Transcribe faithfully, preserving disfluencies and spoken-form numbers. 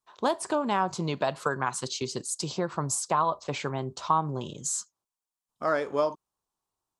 Let's go now to New Bedford, Massachusetts to hear from scallop fisherman Tom Lees. All right. Well,